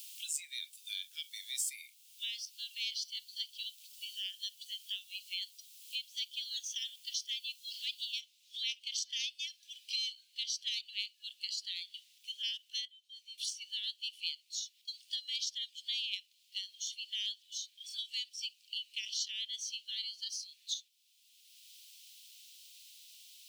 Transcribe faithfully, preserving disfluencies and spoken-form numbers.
presidente da A B V C. Mais uma vez temos aqui a oportunidade de apresentar o evento. Vimos aqui lançar o Castanho e Companhia. Não é castanha porque o castanho é a cor castanho, que dá para uma diversidade de eventos. Como também estamos na época dos finados, resolvemos encaixar assim vários assuntos.